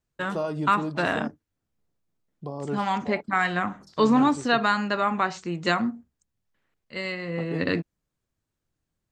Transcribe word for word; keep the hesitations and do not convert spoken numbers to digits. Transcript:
Sağ Ah yırtılınca be. falan bağırır. Tamam pekala. O zaman Sinirlenir sıra köpek. bende, ben başlayacağım. Tabii. Ee,